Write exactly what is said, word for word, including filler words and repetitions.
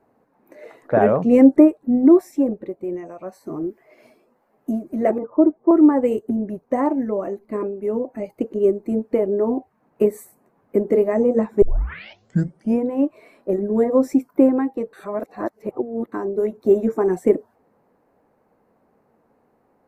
Claro. Pero el cliente no siempre tiene la razón. Y la mejor forma de invitarlo al cambio a este cliente interno es entregarle las ventas. Tiene el nuevo sistema que está usando y que ellos van a hacer